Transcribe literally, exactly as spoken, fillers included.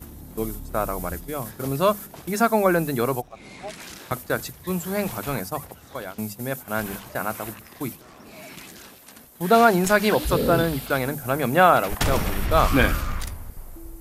기록해뒀다라고 말했고요. 그러면서 이 사건 관련된 여러 법관도 각자 직분 수행 과정에서 법과 양심에 반하는 일을 하지 않았다고 묻고 있다. 부당한 인사 개입 없었다는 입장에는 변함이 없냐라고 물어보니까 네.